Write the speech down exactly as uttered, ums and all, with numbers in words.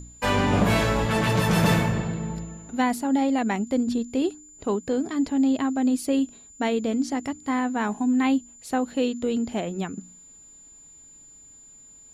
Và sau đây là bản tin chi tiết. Thủ tướng Anthony Albanese bay đến Jakarta vào hôm nay sau khi tuyên thệ nhậm